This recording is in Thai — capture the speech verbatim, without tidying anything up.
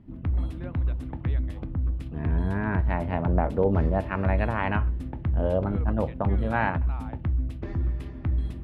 มันเรื่องมันจะสนุกได้ยังไงอ่าใช่ใช่มันแบบดูเหมือนจะทำอะไรก็ได้เนาะเออมันสนุกตรงที่ว่า